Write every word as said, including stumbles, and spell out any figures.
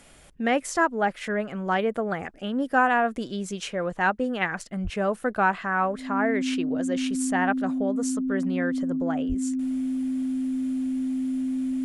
Meg stopped lecturing and lighted the lamp. Amy got out of the easy chair without being asked, and Jo forgot how tired she was as she sat up to hold the slippers nearer to the blaze.